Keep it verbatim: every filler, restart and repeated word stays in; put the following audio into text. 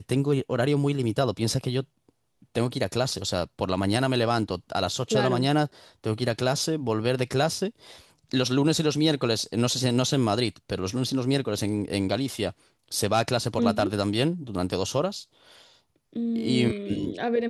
tengo horario muy limitado. Piensa que yo tengo que ir a clase, o sea, por la mañana me levanto a las ocho de la Claro. mañana, tengo que ir a clase, volver de clase. Los lunes y los miércoles, no sé, si- no sé en Madrid, pero los lunes y los miércoles en, en Galicia se va a clase por la Ujú. tarde también, durante dos horas. Y, Mm, a ver, en